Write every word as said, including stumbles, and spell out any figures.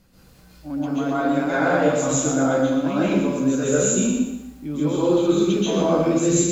onde Maria é considerada de mãe, vamos dizer assim, e os outros vinte e nove nesse